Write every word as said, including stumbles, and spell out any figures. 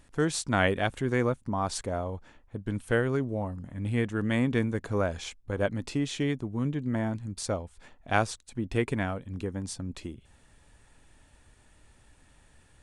First night after they left Moscow had been fairly warm, and he had remained in the caleche, but at Mytishy the wounded man himself asked to be taken out and given some tea.